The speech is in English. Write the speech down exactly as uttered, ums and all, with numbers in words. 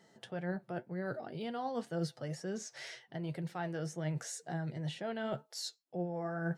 Twitter, but we're in all of those places, and you can find those links um, in the show notes or